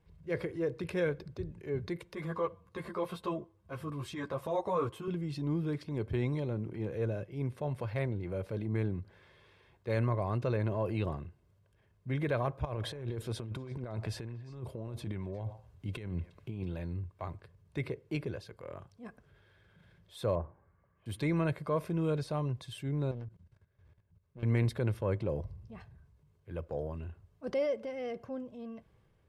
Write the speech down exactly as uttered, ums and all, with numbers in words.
Jeg kan, ja, det kan, det, det, det, det kan godt, det kan godt forstå, at du siger, at der foregår jo tydeligvis en udveksling af penge, eller, eller en form for handel i hvert fald imellem Danmark og andre lande og Iran. Hvilket er ret paradoksalt, eftersom du ikke engang kan sende hundrede kroner til din mor igennem en eller anden bank. Det kan ikke lade sig gøre. Ja. Så systemerne kan godt finde ud af det sammen til synligheden, men menneskerne får ikke lov. Ja. Eller borgerne. Og det, det er kun en